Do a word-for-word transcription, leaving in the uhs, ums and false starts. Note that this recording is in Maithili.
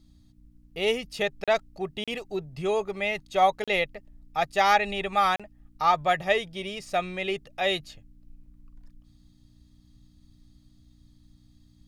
एहि क्षेत्रक कुटीर उद्योगमे चॉकलेट, अचार निर्माण आ बढ़इगिरी सम्मिलित अछि।